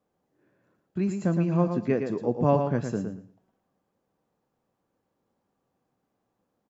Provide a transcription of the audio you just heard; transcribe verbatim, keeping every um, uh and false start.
Please tell me how to get to Opal Crescent.